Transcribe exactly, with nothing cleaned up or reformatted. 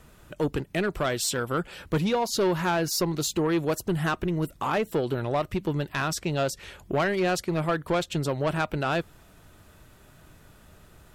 open enterprise server, but he also has some of the story of what's been happening with iFolder, and a lot of people have been asking us, why aren't you asking the hard questions on what happened to iFolder?